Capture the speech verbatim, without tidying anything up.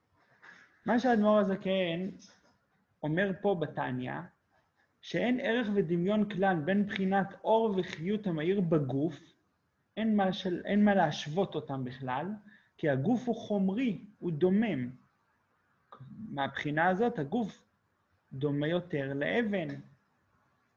מה שהאדמו"ר הזקן אומר פה בתניא, שאין ערך ודמיון כלל בין בחינת אור וחיות המאיר בגוף, אין מה, של, אין מה להשוות אותם בכלל, כי הגוף הוא חומרי, הוא דומם. מהבחינה הזאת הגוף דומה יותר לאבן.